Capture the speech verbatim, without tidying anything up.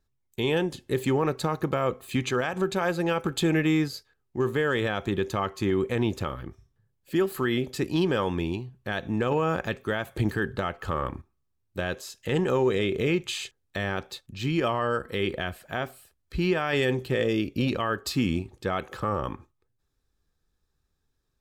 And if you want to talk about future advertising opportunities, we're very happy to talk to you anytime. Feel free to email me at noah at graf pinkert dot com. That's N O A H at G R A F F P I N K E R T dot com.